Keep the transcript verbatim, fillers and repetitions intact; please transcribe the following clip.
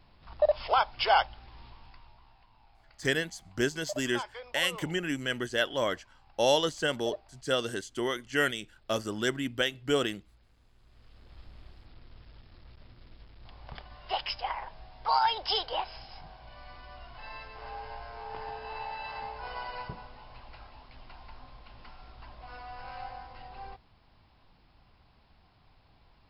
Flapjack. Tenants, business leaders, and community members at large all assembled to tell the historic journey of the Liberty Bank building. Dexter, boy genius.